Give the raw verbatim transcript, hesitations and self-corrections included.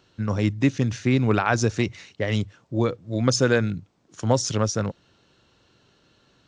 انه هيدفن فين والعزا فين يعني. و... ومثلا في مصر مثلا